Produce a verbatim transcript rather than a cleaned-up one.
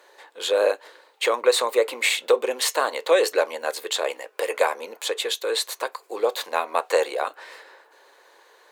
że ciągle są w jakimś dobrym stanie. To jest dla mnie nadzwyczajne. Pergamin przecież to jest tak ulotna materia,